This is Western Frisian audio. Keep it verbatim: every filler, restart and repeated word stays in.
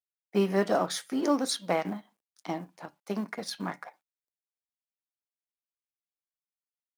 Wy wurde as spilders berne en ta tinkers makke.